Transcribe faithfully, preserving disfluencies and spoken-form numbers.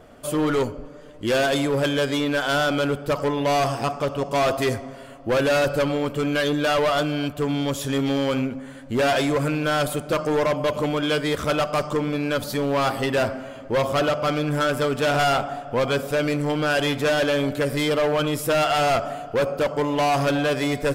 رسوله يا أيها الذين آمنوا اتقوا الله حق تقاته ولا تموتن إلا وأنتم مسلمون. يا أيها الناس اتقوا ربكم الذي خلقكم من نفس واحدة وخلق منها زوجها وبث منهما رجالا كثيرا ونساء واتقوا الله الذي